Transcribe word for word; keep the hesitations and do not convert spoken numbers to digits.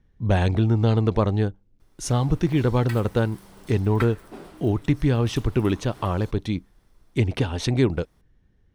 ബാങ്കിൽ നിന്നാണെന്ന് പറഞ്ഞ് സാമ്പത്തിക ഇടപാട് നടത്താൻ എന്നോട് ഒ. ടി. പി ആവശ്യപ്പെട്ട് വിളിച്ച ആളെപ്പറ്റി എനിക്ക് ആശങ്കയുണ്ട്.